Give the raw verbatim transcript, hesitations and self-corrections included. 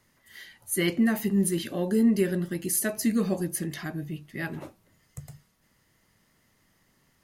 Seltener finden sich Orgeln, deren Registerzüge horizontal bewegt werden.